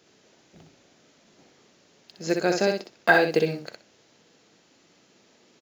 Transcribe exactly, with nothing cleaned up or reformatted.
заказать айдринк